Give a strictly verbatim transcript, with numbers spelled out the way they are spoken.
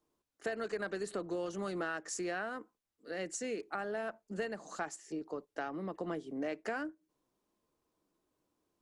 Φέρνω και ένα παιδί στον κόσμο, είμαι άξια, έτσι, αλλά δεν έχω χάσει τη θηλυκότητά μου, είμαι ακόμα γυναίκα.